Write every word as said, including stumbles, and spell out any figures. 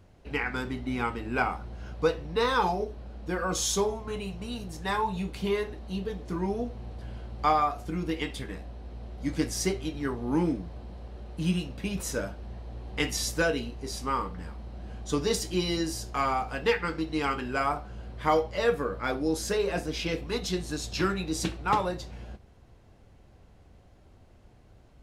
ni'ma min ni'amillah. But now there are so many means. Now you can, even through uh, through the internet, you can sit in your room eating pizza and study Islam now. So this is uh, a ni'ma min ni'amillah. However, I will say, as the Shaykh mentions, this journey to seek knowledge